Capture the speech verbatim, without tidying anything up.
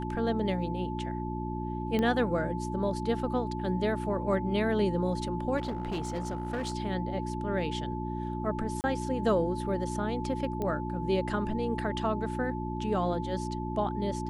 preliminary nature. In other words, the most difficult and therefore ordinarily the most important pieces of first-hand exploration are precisely those where the scientific work of the accompanying cartographer, geologist, botanist,